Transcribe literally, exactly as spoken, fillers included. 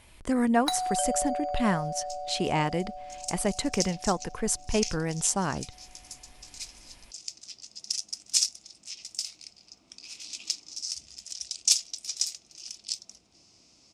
"There are notes for six hundred pounds, she added, as I took it and felt the crisp paper inside.